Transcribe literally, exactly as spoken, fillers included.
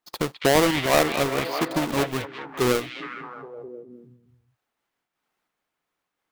So fallen while I was sitting over there.